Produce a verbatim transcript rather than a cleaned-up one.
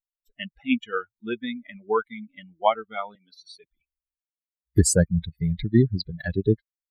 and painter living and working in Water Valley, Mississippi. This segment of the interview has been edited